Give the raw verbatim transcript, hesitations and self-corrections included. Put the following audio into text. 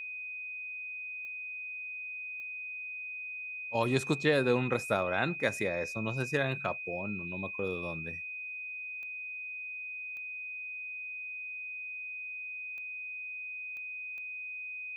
O yo escuché de un restaurante que hacía eso, no sé si era en Japón o no me acuerdo dónde.